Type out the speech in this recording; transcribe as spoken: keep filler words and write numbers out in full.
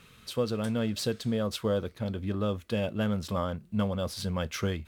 Was it? I know you've said to me elsewhere that kind of you loved uh, Lennon's line, "No one else is in my tree."